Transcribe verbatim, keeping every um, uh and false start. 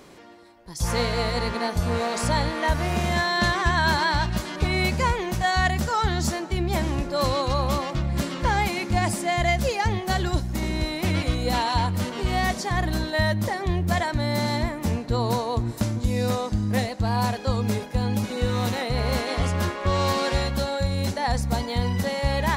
Pa' ser graciosa en la vida y cantar con sentimiento, hay que ser de Andalucía y echarle temperamento. Yo reparto mis canciones por toda España entera.